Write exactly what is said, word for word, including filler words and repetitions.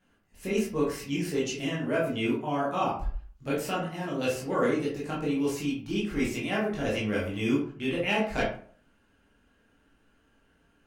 Facebook's usage and revenue are up, but some analysts worry that the company will see decreasing advertising revenue due to ad cut